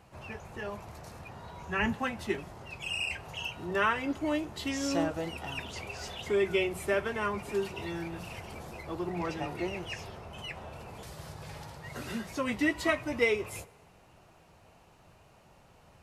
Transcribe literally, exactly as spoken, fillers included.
Sit still. nine point two. nine point two. Seven ounces. So they gained seven ounces in a little more than a week. Days. So we did check the dates.